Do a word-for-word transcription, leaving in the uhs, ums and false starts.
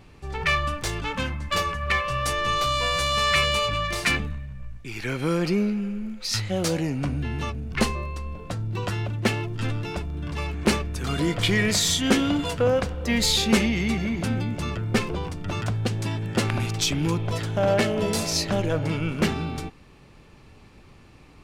잃어버린 세월은 돌이킬 수 없듯이 믿지 못할 사람은